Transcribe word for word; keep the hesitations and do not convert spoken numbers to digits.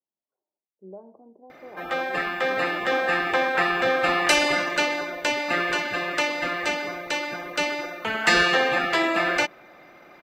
L'ho incontrato